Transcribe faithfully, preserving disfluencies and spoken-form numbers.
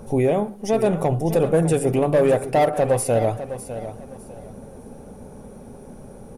Oczekuję, że ten komputer będzie wyglądał jak tarka do sera.